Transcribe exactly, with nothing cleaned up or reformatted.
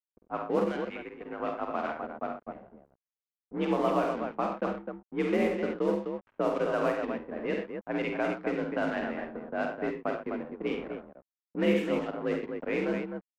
опорно двигательного аппарата. Немаловажным фактом является то, что образовательный совет Американской национальной ассоциации спортивных тренеров National Athletic Trainers